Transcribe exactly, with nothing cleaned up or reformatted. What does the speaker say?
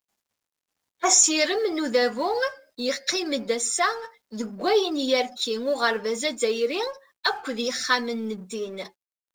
Asirem n udabu yeqqim-d ass-a deg wayen yerki uɣerbaz azzayri akked yixxamen n ddin.